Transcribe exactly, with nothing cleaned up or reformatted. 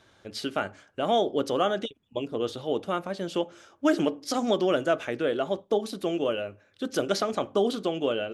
吃饭，然后我走到那店门口的时候，我突然发现说，为什么这么多人在排队，然后都是中国人，就整个商场都是中国人。